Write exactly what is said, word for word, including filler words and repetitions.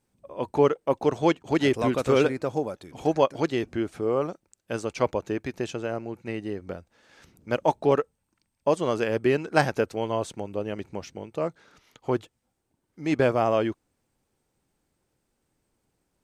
akkor, akkor hogy, hogy hát épült föl, Rita hova tűnt? Hova, hogy épül föl ez a csapatépítés az elmúlt négy évben? Mert akkor azon az é bén lehetett volna azt mondani, amit most mondtak, hogy mi bevállaljuk